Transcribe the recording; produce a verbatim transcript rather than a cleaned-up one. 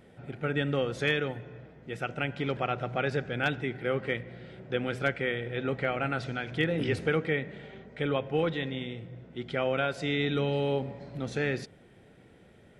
Ir perdiendo dos cero y estar tranquilo para tapar ese penalti, creo que demuestra que es lo que ahora Nacional quiere, y espero que, que lo apoyen y, y que ahora sí lo, no sé,